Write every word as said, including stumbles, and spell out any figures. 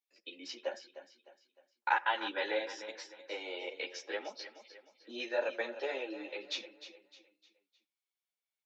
ilícitas a, a niveles ex, eh, extremos, y de repente el, el chico